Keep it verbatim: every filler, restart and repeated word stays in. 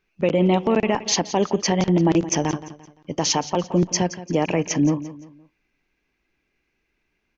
Beren egoera zapalkuntzaren emaitza da, eta zapalkuntzak jarraitzen du.